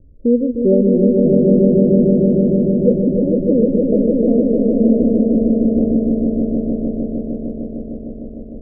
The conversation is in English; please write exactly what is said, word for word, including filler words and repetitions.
He was born in